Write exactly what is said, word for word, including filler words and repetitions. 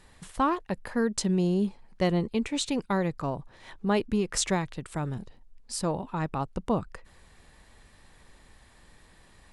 The thought occurred to me that an interesting article might be extracted from it, so I bought the book.